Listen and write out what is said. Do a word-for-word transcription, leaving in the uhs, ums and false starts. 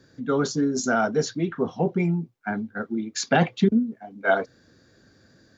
doses uh, this week. We're hoping and we expect to, and uh,